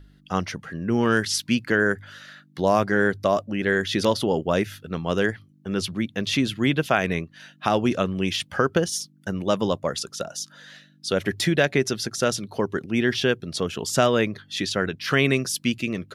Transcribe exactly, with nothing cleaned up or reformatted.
entrepreneur, speaker, blogger, thought leader. She's also a wife and a mother, and is re- and she's redefining how we unleash purpose and level up our success. So after two decades of success in corporate leadership and social selling, she started training, speaking, and